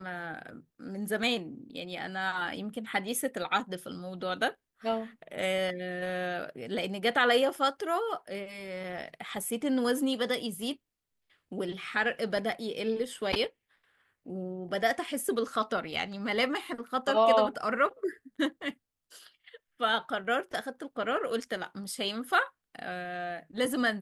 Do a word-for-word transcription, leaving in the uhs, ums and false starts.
أنا من زمان، يعني أنا يمكن حديثة العهد في الموضوع ده. اه. آه، لأن جت عليا فترة آه، حسيت إن وزني بدأ يزيد والحرق بدأ يقل شوية، وبدأت أحس بالخطر، يعني ملامح الخطر كده اه. بتقرب. فقررت، أخدت القرار، قلت لا مش هينفع، آه، لازم